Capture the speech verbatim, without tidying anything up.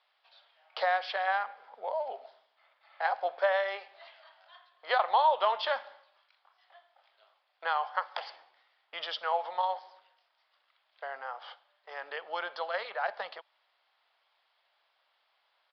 Cash App. Whoa. Apple Pay. You got them all, don't you? No. You just know of them all? Fair enough. And it would have delayed. I think it